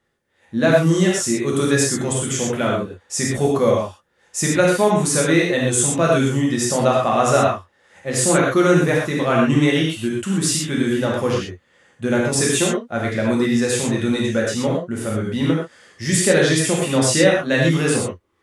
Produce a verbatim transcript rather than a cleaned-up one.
L'avenir, c'est Autodesk Construction Cloud, c'est Procore. Ces plateformes, vous savez, elles ne sont pas devenues des standards par hasard. Elles sont la colonne vertébrale numérique de tout le cycle de vie d'un projet. De la conception, avec la modélisation des données du bâtiment, le fameux B I M, jusqu'à la gestion financière, la livraison.